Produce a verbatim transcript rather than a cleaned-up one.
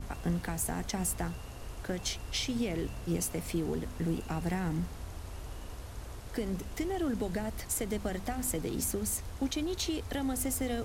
în casa aceasta, căci și el este fiul lui Avraam. Când tânărul bogat se depărtase de Isus, ucenicii rămăseseră